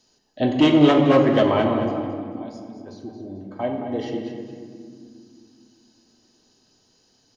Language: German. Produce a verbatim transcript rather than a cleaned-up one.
Entgegen landläufiger Meinung macht die meisten Untersuchungen keinen Unterschied